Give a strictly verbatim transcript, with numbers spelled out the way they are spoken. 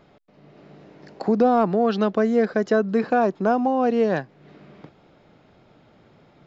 куда можно поехать отдыхать на море